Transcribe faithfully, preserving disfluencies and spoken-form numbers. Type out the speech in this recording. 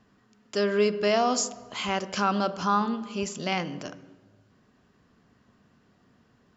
The rebels had come upon his land.